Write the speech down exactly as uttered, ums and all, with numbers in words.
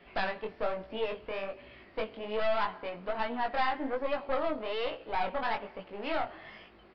saben que Storm Sea se, se escribió hace dos años atrás, entonces es juegos de la época en la que se escribió.